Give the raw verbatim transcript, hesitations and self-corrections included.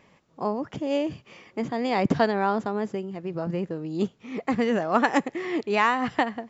oh okay then suddenly I turn around someone saying happy birthday to me I'm just like what ya